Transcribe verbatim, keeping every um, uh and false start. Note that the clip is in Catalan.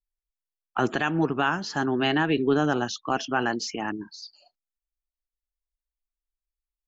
El tram urbà s'anomena avinguda de les Corts Valencianes.